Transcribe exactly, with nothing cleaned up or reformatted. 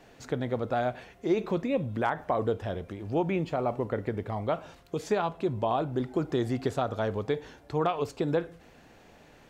करने का बताया। एक होती है ब्लैक पाउडर थेरेपी, वो भी इंशाल्लाह आपको करके दिखाऊंगा। उससे आपके बाल बिल्कुल तेज़ी के साथ गायब होते, थोड़ा उसके अंदर